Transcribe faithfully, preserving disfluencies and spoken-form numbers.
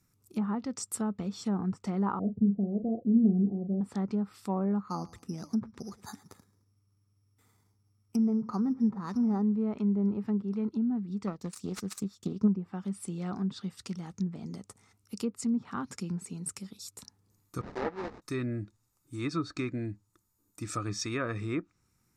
Ihr haltet zwar Becher und Teller außen sauber, innen aber seid ihr voll Raubgier und Bosheit. In den kommenden Tagen hören wir in den Evangelien immer wieder, dass Jesus sich gegen die Pharisäer und Schriftgelehrten wendet. Er geht ziemlich hart gegen sie ins Gericht. Der Vorwurf, den Jesus gegen die Pharisäer erhebt,